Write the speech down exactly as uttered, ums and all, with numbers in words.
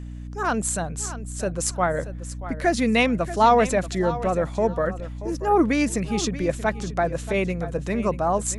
"Nonsense," said the squire. "Because you named the flowers after your brother Hobart, there's no reason he should be affected by the fading of the dingle bells.